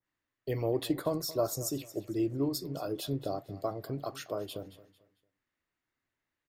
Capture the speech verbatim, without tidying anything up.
Emoticons lassen sich problemlos in alten Datenbanken abspeichern.